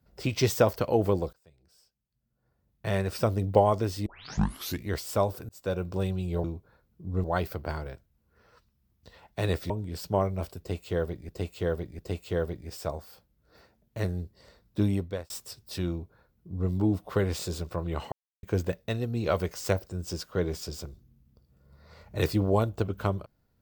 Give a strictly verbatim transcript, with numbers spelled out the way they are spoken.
Teach yourself to overlook things. And if something bothers you, fix it yourself instead of blaming your wife about it. And if you're smart enough to take care of it, you take care of it, you take care of it yourself. And do your best to remove criticism from your heart, because the enemy of acceptance is criticism. And if you want to become